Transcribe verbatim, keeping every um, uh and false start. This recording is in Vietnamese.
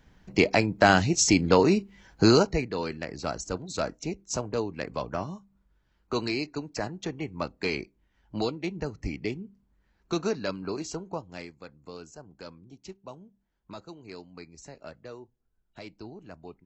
thì anh ta hết xin lỗi, hứa thay đổi lại dọa sống dọa chết, xong đâu lại vào đó. Cô nghĩ cũng chán cho nên mặc kệ, muốn đến đâu thì đến. Cô cứ lầm lỗi sống qua ngày vật vờ giam cầm như chiếc bóng, mà không hiểu mình sai ở đâu. Hay Tú là một